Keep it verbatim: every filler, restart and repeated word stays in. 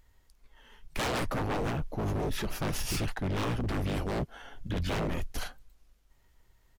Karakoroa couvre une surface circulaire d'environ de diamètre.